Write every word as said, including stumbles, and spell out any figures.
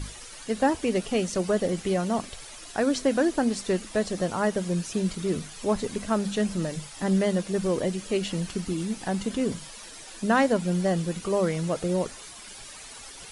If that be the case, or whether it be or not, I wish they both understood, better than either of them seem to do, what it becomes gentlemen and men of liberal education to be and to do. Neither of them then would glory in what they ought